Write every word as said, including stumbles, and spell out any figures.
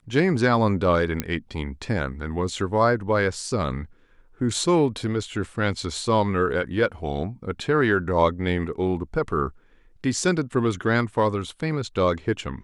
James Allen died in eighteen ten and was survived by a son who sold to Mister Francis Somner at Yetholm a terrier dog named Old Pepper, descended from his grandfather's famous dog Hitchum.